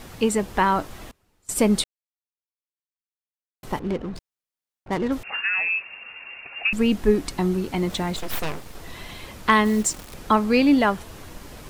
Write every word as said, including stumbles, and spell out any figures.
is about centering that little, that little reboot and re-energize yourself. And I really love